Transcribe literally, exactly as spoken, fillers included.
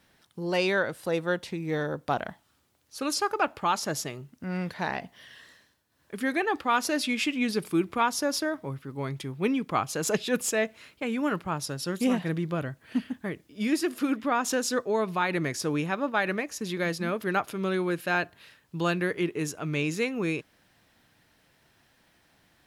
layer of flavor to your butter. So let's talk about processing. Okay. If you're going to process, you should use a food processor, or if you're going to, when you process, I should say, yeah, you want a processor. It's yeah. not going to be butter. All right. Use a food processor or a Vitamix. So we have a Vitamix, as you guys know. If you're not familiar with that blender, it is amazing. We